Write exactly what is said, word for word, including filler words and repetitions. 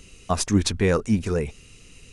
asked Rouletabille eagerly.